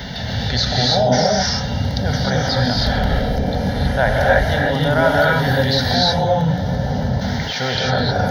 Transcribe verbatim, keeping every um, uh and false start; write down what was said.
піску. Ну, в принципі. Так, один модератор, один піску. Що ще?